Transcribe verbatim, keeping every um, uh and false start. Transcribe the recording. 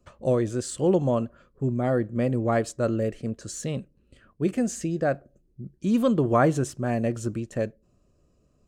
Or is it Solomon who married many wives that led him to sin? We can see that even the wisest man exhibited